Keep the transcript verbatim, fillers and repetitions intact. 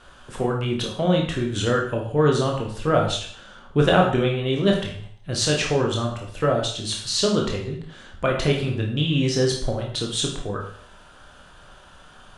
Ford needs only to exert a horizontal thrust without doing any lifting, and such horizontal thrust is facilitated by taking the knees as points of support.